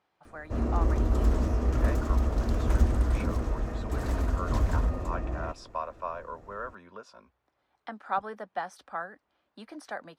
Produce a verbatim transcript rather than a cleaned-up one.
software you already use. Anchor will then distribute the show for you so it can be heard on Apple Podcasts, Spotify, or wherever you listen. And probably the best part, you can start making